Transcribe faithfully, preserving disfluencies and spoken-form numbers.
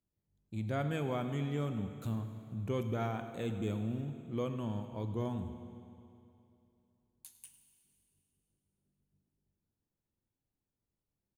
ìdá mẹ́wàá mílíọ̀nù kan dọ́gba ẹgbẹ̀rún lọ́nà ọgọ́rùn-ún.